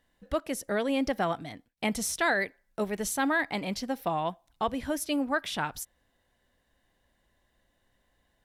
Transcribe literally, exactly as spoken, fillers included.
The book is early in development, and to start, over the summer and into the fall, I'll be hosting workshops